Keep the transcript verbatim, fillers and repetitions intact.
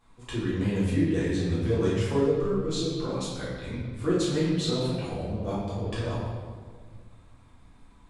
To remain a few days in the village for the purpose of prospecting, Fritz made himself at home about the hotel.